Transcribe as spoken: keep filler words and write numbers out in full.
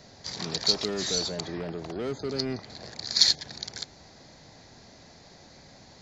And the filter goes into the end of the row footing.